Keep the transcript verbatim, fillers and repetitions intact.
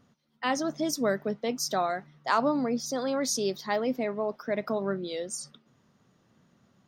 As with his work with Big Star, the album recently received highly favorable critical reviews.